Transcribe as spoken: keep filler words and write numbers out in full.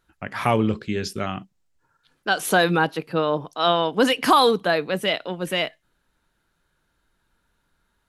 Like, how lucky is that? That's so magical. Oh, was it cold though? Was it, or was it?